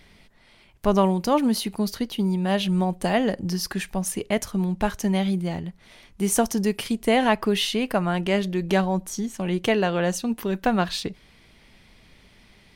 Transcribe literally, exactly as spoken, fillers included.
Pendant longtemps, je me suis construite une image mentale de ce que je pensais être mon partenaire idéal. Des sortes de critères à cocher comme un gage de garantie sans lesquels la relation ne pourrait pas marcher.